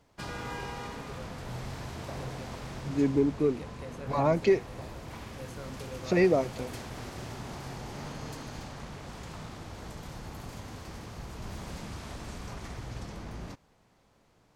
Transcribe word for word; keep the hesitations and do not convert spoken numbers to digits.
जी बिल्कुल। कै कैसा वहाँ करेंगे, के कैसा उनका व्यवहार सही बात है। करेंगे।